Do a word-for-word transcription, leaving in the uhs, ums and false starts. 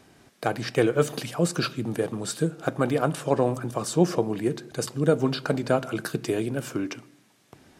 Da die Stelle öffentlich ausgeschrieben werden musste, hat man die Anforderungen einfach so formuliert, dass nur der Wunschkandidat alle Kriterien erfüllte.